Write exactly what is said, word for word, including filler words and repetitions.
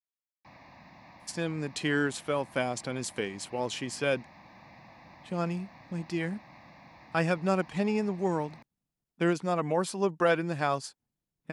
Him, the tears fell fast on his face while she said, "Johnny, my dear, I have not a penny in the world. There is not a morsel of bread in the house,